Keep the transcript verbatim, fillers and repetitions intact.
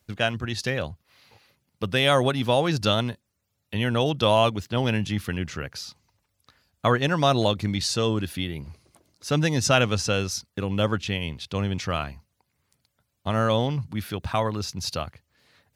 have gotten pretty stale. But they are what you've always done, and you're an old dog with no energy for new tricks. Our inner monologue can be so defeating. Something inside of us says, it'll never change. Don't even try. On our own, we feel powerless and stuck.